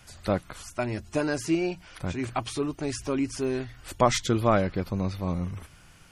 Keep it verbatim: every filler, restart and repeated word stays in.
Tak. W stanie Tennessee, tak. Czyli w absolutnej stolicy... W paszczy lwa, jak ja to nazwałem.